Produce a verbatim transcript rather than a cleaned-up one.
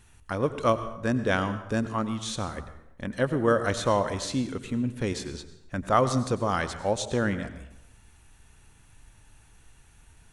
I looked up, then down, then on each side, and everywhere I saw a sea of human faces, and thousands of eyes all staring at me.